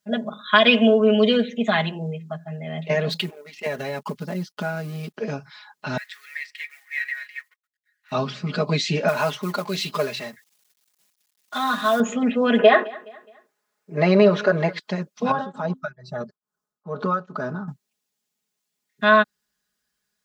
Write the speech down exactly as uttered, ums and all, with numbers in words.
मतलब हर एक मूवी मुझे उसकी सारी मूवीज़ पसंद है वैसे खैर तो। उसकी मूवी से याद आया, आपको पता है इसका ये अ अ, जून में इसकी एक मूवी आने वाली है। हाउसफुल का कोई सी अ, हाउसफुल का कोई सीक्वल है शायद। अ, हाउसफुल फोर क्या? नहीं, नहीं उसका नेक्स्ट है हाउसफुल फाइव आना है शायद। फोर तो आ चुका है ना? हाँ।